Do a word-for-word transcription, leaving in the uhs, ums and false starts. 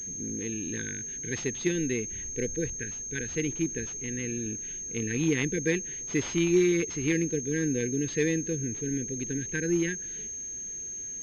la recepción de propuestas para ser inscritas en, el, en la guía en papel, se, sigue, se siguieron incorporando algunos eventos en forma un poquito más tardía,